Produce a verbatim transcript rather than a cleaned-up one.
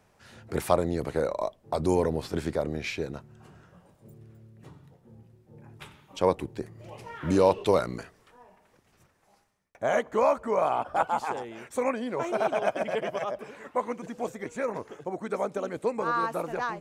per fare mio, perché adoro mostrificarmi in scena. Ciao a tutti, B otto M. Ecco qua! Chi sei? Sono Nino! Ah, Nino. Ma con tutti i posti che c'erano, proprio qui davanti alla mia tomba, devo darvi appunto.